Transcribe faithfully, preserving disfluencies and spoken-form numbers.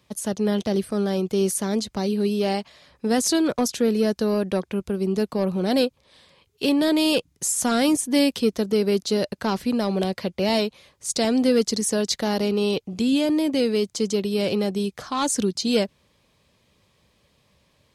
ਸਾਡੇ ਨਾਲ telephone line ਤੇ ਸਾਂਝ ਪਾਈ ਹੋਈ ਹੈ ਵੈਸਟਰਨ ਆਸਟ੍ਰੇਲੀਆ ਤੋਂ ਡਾਕਟਰ ਪਰਵਿੰਦਰ ਕੌਰ ਹੋਣਾ ਨੇ। ਇਹਨਾਂ ਨੇ ਸਾਇੰਸ ਦੇ ਖੇਤਰ ਦੇ ਵਿੱਚ ਕਾਫੀ ਨਾਮਣਾ ਖੱਟਿਆ ਹੈ, ਸਟੈਮ ਦੇ ਵਿੱਚ ਰਿਸਰਚ ਕਰ ਰਹੇ ਨੇ, ਡੀ ਐਨ ਏ ਦੇ ਵਿੱਚ ਜਿਹੜੀ ਹੈ ਇਹਨਾਂ ਦੀ ਖਾਸ ਰੁਚੀ ਹੈ।